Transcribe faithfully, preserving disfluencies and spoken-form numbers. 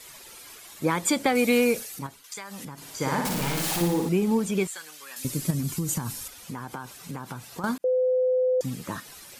야채 따위를 납작 납작 얇고 네모지게 써는 모양을 뜻하는 부사 나박 나박과 입니다.